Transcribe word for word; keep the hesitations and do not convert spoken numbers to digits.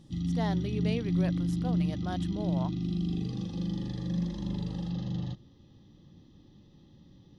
Stanley, you may regret postponing it much more.